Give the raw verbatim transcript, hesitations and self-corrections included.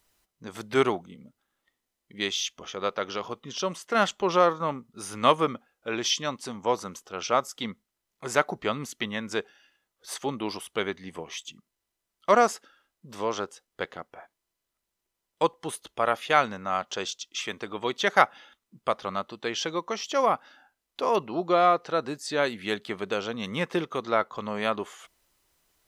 W drugim wieś posiada także ochotniczą straż pożarną z nowym, lśniącym wozem strażackim zakupionym z pieniędzy z Funduszu Sprawiedliwości oraz dworzec P K P. Odpust parafialny na cześć świętego Wojciecha, patrona tutejszego kościoła, to długa tradycja i wielkie wydarzenie nie tylko dla konojadów